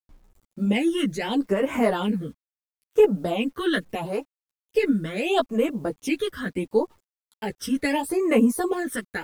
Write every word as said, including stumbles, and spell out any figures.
میں یہ جان کر حیران ہوں کہ بینک کو لگتا ہے کہ میں اپنے بچے کے کھاتے کو اچھی طرح سے نہیں سنبھال سکتا۔